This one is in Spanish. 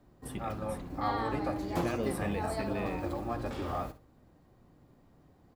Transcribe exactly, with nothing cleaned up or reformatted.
Sí,あの、あ、俺たち、claro, se le, se le...